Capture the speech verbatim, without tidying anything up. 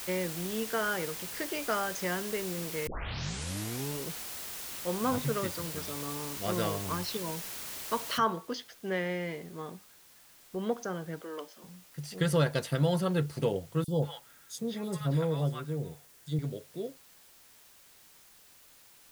제 위가 이렇게 크기가 제한돼 있는 게 원망스러울 아쉽지 진짜. 정도잖아. 맞아. 어 아쉬워. 막 다 먹고 싶은데 막 못 먹잖아 배불러서. 그치. 응. 그래서 약간 잘 먹은 사람들이 부러워. 그래서 친구는 잘 먹어 가지고 지금 이거 먹고